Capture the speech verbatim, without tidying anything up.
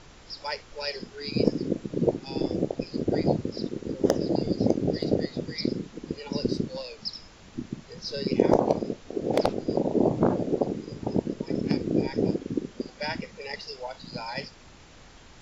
Spike Glider Breeze. Um, this is breeze. So what this do is breeze, breeze, breeze, and then it'll explode. And so you have to like have a backup. The backup can actually watch his eyes.